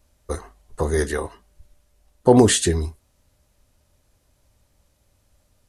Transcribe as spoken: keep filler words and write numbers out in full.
powiedział: pomóżcie mi.